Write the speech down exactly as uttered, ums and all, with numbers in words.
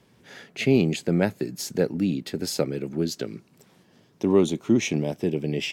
Change the methods that lead to the summit of wisdom. The Rosicrucian method of initiation